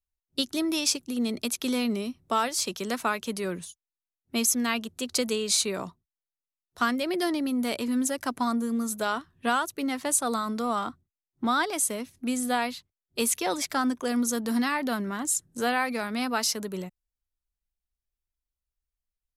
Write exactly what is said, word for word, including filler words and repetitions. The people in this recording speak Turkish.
İklim değişikliğinin etkilerini bariz şekilde fark ediyoruz. Mevsimler gittikçe değişiyor. Pandemi döneminde evimize kapandığımızda rahat bir nefes alan doğa, maalesef bizler eski alışkanlıklarımıza döner dönmez zarar görmeye başladı bile.